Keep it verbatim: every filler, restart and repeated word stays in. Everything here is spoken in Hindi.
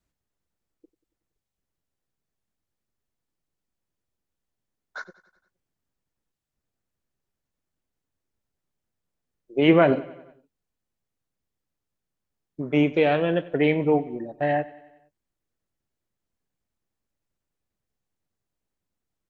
बी वाला। बी पे यार मैंने प्रेम रोग बोला था यार।